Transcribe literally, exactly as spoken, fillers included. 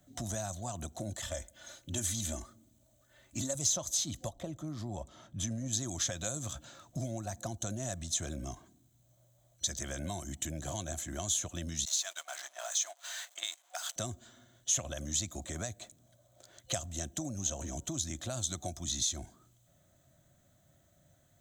pouvait avoir de concret, de vivant. Il l'avait sortie pour quelques jours du musée aux chefs-d'œuvre où on la cantonnait habituellement. Cet événement eut une grande influence sur les musiciens de ma génération et, partant, sur la musique au Québec, car bientôt nous aurions tous des classes de composition.